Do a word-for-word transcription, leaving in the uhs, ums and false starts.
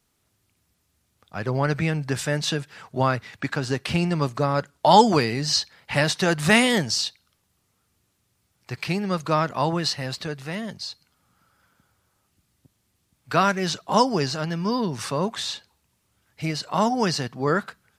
I don't want to be on the defensive. Why? Because the kingdom of God always has to advance. The kingdom of God always has to advance. God is always on the move, folks. He is always at work